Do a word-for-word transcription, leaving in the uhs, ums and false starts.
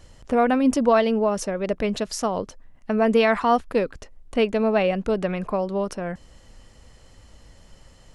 Throw them into boiling water with a pinch of salt, and when they are half cooked, take them away and put them in cold water.